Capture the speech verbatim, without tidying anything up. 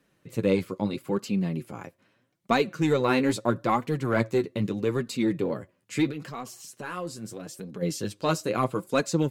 today for only fourteen ninety-five. Bite Clear aligners are doctor-directed and delivered to your door. Treatment costs thousands less than braces, plus they offer flexible